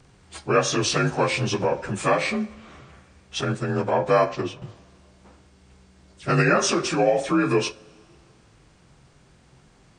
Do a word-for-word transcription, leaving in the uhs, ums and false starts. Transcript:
We ask those same questions about confession, same thing about baptism. And the answer to all three of those